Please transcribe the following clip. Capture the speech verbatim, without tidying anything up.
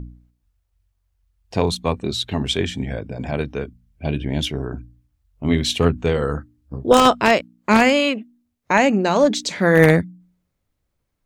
Tell us about this conversation you had then. How did that, how did you answer her? I mean, we start there. Well, I, I, I acknowledged her